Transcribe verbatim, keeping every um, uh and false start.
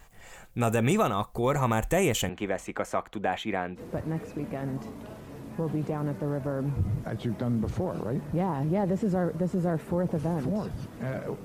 Na de mi van akkor, ha már teljesen kiveszik a szaktudás iránt? But next weekend we'll be down at the river. As you've done before, right? Yeah, yeah. This is our this is our fourth event. Fourth. Uh,